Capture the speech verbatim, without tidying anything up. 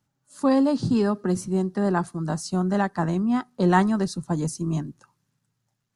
Fue elegido presidente de la fundación de la Academia el año de su fallecimiento.